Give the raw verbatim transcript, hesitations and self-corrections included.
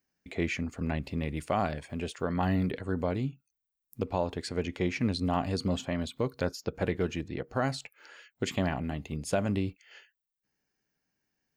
Education from nineteen eighty-five. And just to remind everybody, The Politics of Education is not his most famous book. That's The Pedagogy of the Oppressed, which came out in nineteen seventy.